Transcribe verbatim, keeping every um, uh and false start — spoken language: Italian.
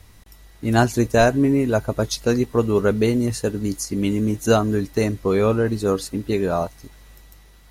In altri termini, la capacità di produrre beni e servizi minimizzando il tempo e o le risorse impiegati.